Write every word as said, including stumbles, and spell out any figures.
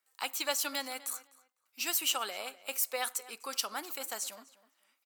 Activation bien-être. Je suis Shirley, experte et coach en manifestation.